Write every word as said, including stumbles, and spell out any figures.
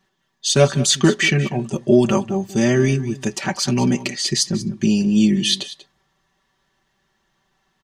Circumscription of the order will vary with the taxonomic system being used.